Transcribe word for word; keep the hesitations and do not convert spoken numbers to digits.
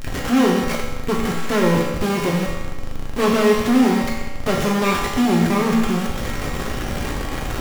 You is the soul of Eden, where there is dream, but will not be reality.